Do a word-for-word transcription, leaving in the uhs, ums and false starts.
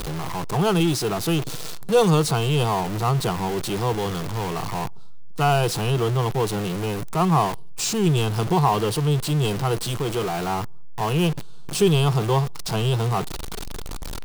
对嘛？哈，同样的意思啦。所以任何产业哈，我们常讲哈，有几后不能后啦哈，在产业轮动的过程里面，刚好去年很不好的，说不定今年它的机会就来啦。哦，因为去年有很多产业很好。